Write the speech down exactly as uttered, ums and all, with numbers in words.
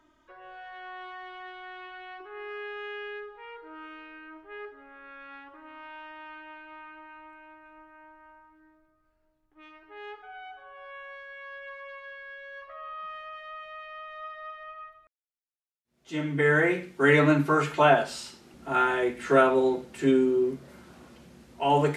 Jim Barry, Radioman First Class. I travel to all the